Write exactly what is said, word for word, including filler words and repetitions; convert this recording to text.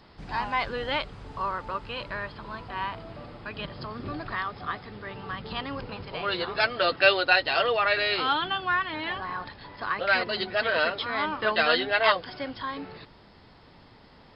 I might lose it, or broke it, or something like that, or get it stolen from the crowd, so I couldn't bring my Canon with me today. Không có dính cánh được, kêu người ta chở nó qua đây đi. Ờ, nó qua nè. So I couldn't take a picture and film them at the same time.